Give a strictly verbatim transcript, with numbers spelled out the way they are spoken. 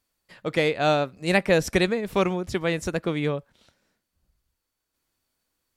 OK, uh, jinak uh, Scrimmy formu třeba něco takového?